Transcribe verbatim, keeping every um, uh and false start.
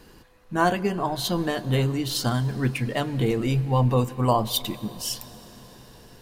Madigan also met Daly's son, Richard M. Daly, while both were law students.